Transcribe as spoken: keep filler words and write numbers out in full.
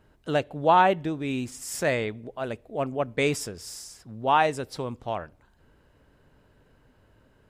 like, why do we say, like, on what basis? Why is it so important?